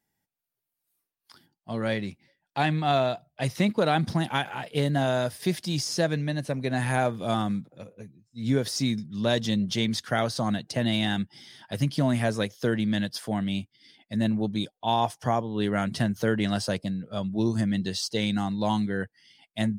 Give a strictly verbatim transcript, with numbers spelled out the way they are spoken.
All righty. I'm, uh, I think what I'm playing I, I, in uh, fifty-seven minutes, I'm going to have um, uh, U F C legend James Krause on at ten a.m. I think he only has like thirty minutes for me. And then we'll be off probably around ten thirty unless I can um, woo him into staying on longer. And